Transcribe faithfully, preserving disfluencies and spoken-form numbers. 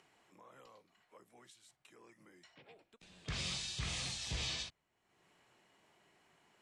My, um, my voice is killing me. Oh,